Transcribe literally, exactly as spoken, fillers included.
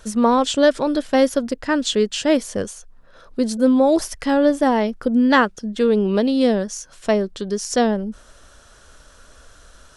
Smarch left on the face of the country traces which the most careless eye could not, during many years, fail to discern.